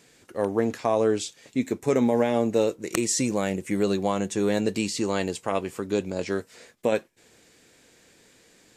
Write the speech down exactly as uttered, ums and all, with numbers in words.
or ring collars. You could put them around the, the A C line if you really wanted to, and the D C line is probably for good measure. But